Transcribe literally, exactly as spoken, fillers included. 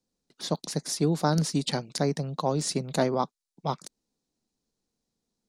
熟食小販市場制訂改善計劃或